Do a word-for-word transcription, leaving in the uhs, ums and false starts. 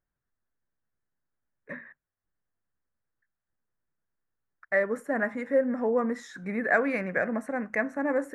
آه، بص انا في فيلم هو مش جديد قوي يعني بقاله مثلا كام سنة بس